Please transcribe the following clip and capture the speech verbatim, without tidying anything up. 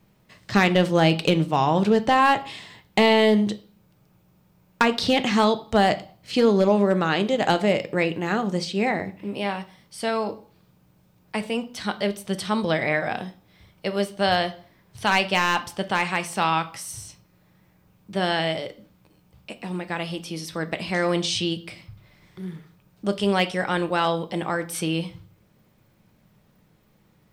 kind of like involved with that. And I can't help but feel a little reminded of it right now this year. Yeah. So I think t- it's the Tumblr era. It was the thigh gaps, the thigh high socks, the, oh my God, I hate to use this word, but heroin chic, mm. looking like you're unwell and artsy.